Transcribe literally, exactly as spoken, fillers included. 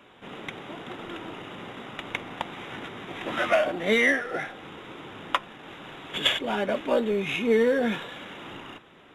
Around here. Just slide up under here.